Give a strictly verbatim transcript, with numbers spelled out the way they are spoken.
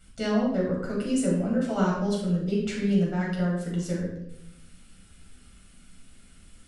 Still, there were cookies and wonderful apples from the big tree in the backyard for dessert.